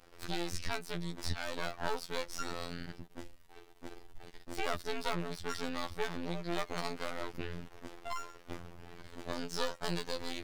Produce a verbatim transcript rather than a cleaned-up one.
Vielleicht kannst du die Teile auswechseln. Sieh auf dem Sammlungsbüschel nach, wir haben den Glockenhahn gehalten. Und so endet der Brief.